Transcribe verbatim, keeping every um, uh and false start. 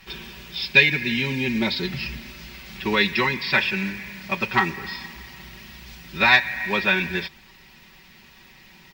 State of the Union message to a joint session of the Congress. That was an